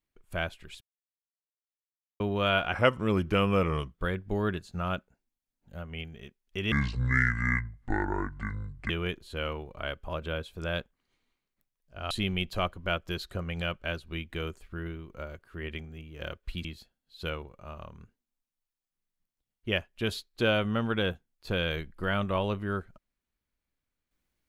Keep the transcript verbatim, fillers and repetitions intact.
faster speed. So uh, I haven't really done that on a breadboard. It's not. I mean, it it is needed, but I didn't do it, so I apologize for that. Uh, see me talk about this coming up as we go through uh, creating the uh, P Cs. So um, yeah, just uh, remember to to ground all of your